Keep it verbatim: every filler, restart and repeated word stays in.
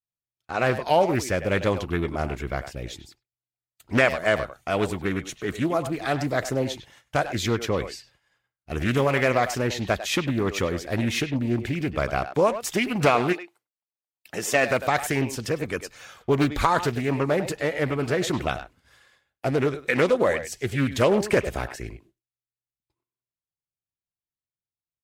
And I've always said that I don't agree with mandatory vaccinations. Never, ever. I always agree with, if you want to be anti-vaccination, that is your choice. And if you don't want to get a vaccination, that should be your choice, and you shouldn't be impeded by that. But Stephen Donnelly has said that vaccine certificates will be part of the implement, uh, implementation plan. And in other, in other words, if you don't get the vaccine,